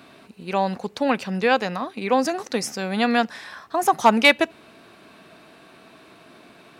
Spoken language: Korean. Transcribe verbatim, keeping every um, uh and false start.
이런 고통을 견뎌야 되나? 이런 생각도 있어요. 왜냐면 항상 관계의 패